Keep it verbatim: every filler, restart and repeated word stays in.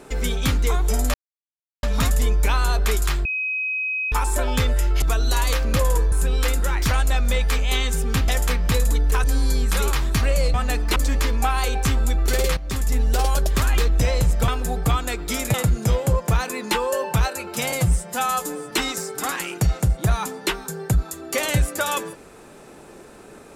Living in the room, living garbage. Hustling, but life no hustling. Tryna make it ends meet every day without easy. Pray on a come to the mighty, we pray to the Lord. The days come, we're gonna get it. Nobody, nobody can stop this right. Yeah, can't stop.